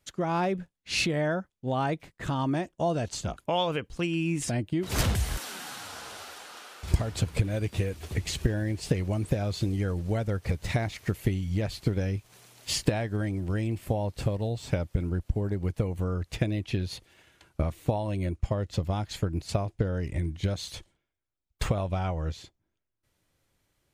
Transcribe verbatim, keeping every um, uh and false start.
subscribe, share, like, comment, all that stuff. All of it, please. Thank you. Parts of Connecticut experienced a one thousand year weather catastrophe yesterday. Staggering rainfall totals have been reported, with over ten inches uh, falling in parts of Oxford and Southbury in just twelve hours.